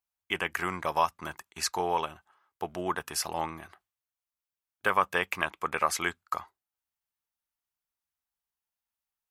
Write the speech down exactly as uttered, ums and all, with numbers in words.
i det grunda vattnet i skålen på bordet i salongen. Det var tecknet på deras lycka.